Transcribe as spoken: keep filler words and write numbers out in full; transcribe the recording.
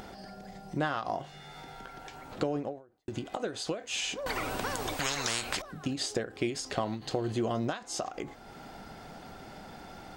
Now, going over to the other switch will make the staircase come towards you on that side.